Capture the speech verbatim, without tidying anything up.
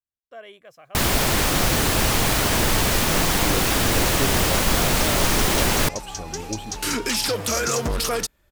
Ich glaub, Tyler Moore schreit